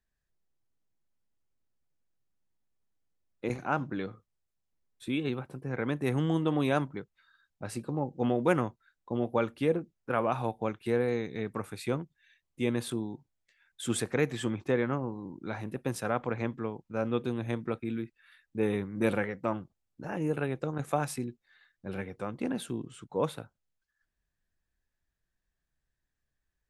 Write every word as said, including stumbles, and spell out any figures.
Es amplio. Sí, hay bastantes herramientas. Es un mundo muy amplio. Así como, como bueno, como cualquier trabajo, cualquier eh, eh, profesión, tiene su, su secreto y su misterio, ¿no? La gente pensará, por ejemplo, dándote un ejemplo aquí, Luis, de, del reggaetón. Ay, el reggaetón es fácil. El reggaetón tiene su, su cosa.